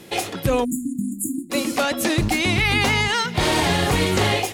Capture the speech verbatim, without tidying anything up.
Don't think but to give.